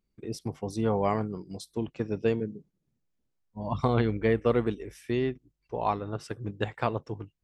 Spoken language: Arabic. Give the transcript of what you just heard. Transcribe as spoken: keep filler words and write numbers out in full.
اسمه فظيع وعامل مسطول كده دايما. اه يوم جاي ضارب الإفيه، تقع على نفسك من الضحك على طول.